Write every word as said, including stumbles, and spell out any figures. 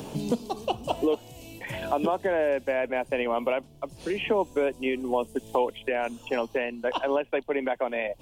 Look, I'm not going to badmouth anyone, but I'm, I'm pretty sure Bert Newton wants to torch down Channel ten unless they put him back on air.